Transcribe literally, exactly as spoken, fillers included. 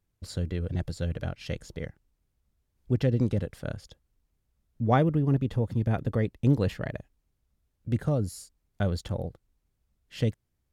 also do an episode about Shakespeare, which I didn't get at first. Why would we want to be talking about the great English writer? Because, I was told, Shakespeare